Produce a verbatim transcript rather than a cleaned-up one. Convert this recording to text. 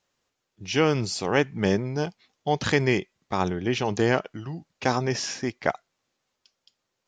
John's Redmen entraîné par le légendaire Lou Carnesecca.